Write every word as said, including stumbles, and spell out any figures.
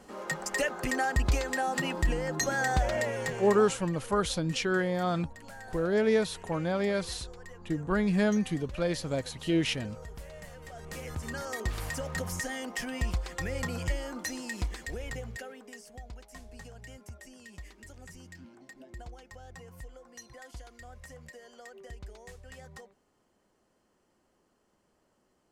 Stepping on the game now, me play by. Orders from the first centurion Quirinius Cornelius to bring him to the place of execution.